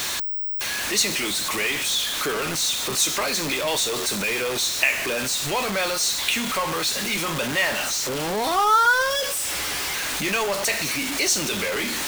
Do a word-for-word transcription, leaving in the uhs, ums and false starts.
This includes grapes, currants, but surprisingly also tomatoes, eggplants, watermelons, cucumbers and even bananas. What? You know what technically isn't a berry?